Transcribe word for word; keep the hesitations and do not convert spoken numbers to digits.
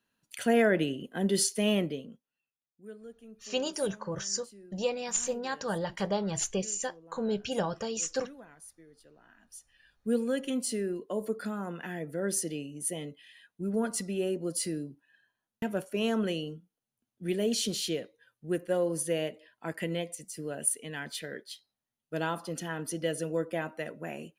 clarity, understanding. Finito il corso, viene assegnato all'Accademia stessa come pilota istruttore. We're looking to overcome our adversities, and we want to be able to have a family relationship with those that are connected to us in our church. But oftentimes it doesn't work out that way.